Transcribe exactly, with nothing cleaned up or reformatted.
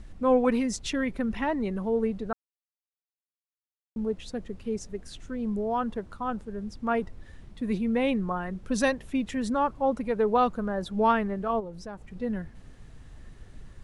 nor would his cheery companion wholly deny in which such a case of extreme want of confidence might, to the humane mind, present features not altogether welcome as wine and olives after dinner.